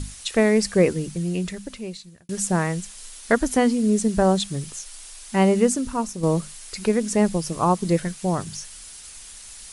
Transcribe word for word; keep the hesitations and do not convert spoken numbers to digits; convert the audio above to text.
which varies greatly in the interpretation of the signs representing these embellishments, and it is impossible to give examples of all the different forms.